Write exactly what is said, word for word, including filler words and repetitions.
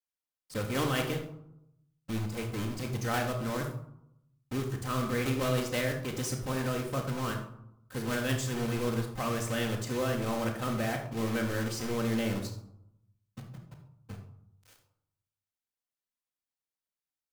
So if you don't like it, you can take the you can take the drive up north, root for Tom Brady while he's there, get disappointed all you fucking want. Because when eventually when we go to this promised land with Tua and you all want to come back, we'll remember every single one of your names.